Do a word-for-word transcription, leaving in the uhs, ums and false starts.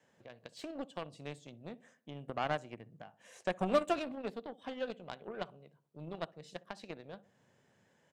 그러니까 친구처럼 지낼 수 있는 인연도 많아지게 된다. 자, 건강적인 부분에서도 활력이 좀 많이 올라갑니다. 운동 같은 거 시작하시게 되면